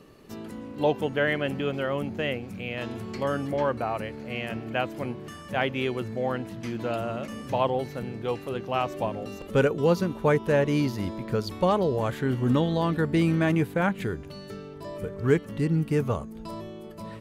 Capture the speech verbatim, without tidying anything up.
local dairymen doing their own thing and learned more about it. And that's when the idea was born to do the bottles and go for the glass bottles. But it wasn't quite that easy because bottle washers were no longer being manufactured. But Rick didn't give up.